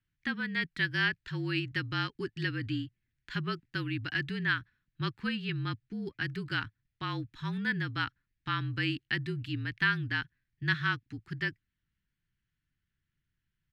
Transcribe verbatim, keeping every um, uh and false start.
ꯇꯕ ꯅꯠꯇ꯭ꯔꯒ ꯊꯧꯑꯣꯏꯗꯕ ꯎꯠꯂꯕꯗꯤ ꯊꯕꯛ ꯇꯧꯔꯤꯕ ꯑꯗꯨꯅ ꯃꯈꯣꯏꯒꯤ ꯃꯄꯨ ꯑꯗꯨꯒ ꯄꯥꯎ ꯐꯥꯎꯅꯅꯕ ꯄꯥꯝꯕꯩ ꯑꯗꯨꯒꯤ ꯃꯇꯥꯡꯗ ꯅꯍꯥꯛꯄꯨ ꯈꯨꯗꯛ